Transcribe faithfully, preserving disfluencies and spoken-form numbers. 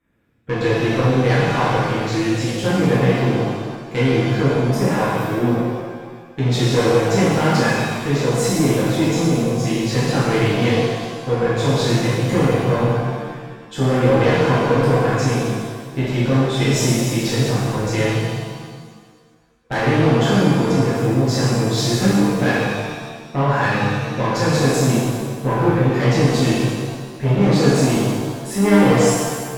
本着提供良好的品质及专业的态度，给予客户最好的服务，秉持着稳健发展、追求企业永续经营及成长的理念，我们重视每一个员工，除了有良好的工作环境，也提供学习及成长空间。百利用创意国际的服务项目十分广泛，包含网站设计、网络平台建制、平面设计、C M S、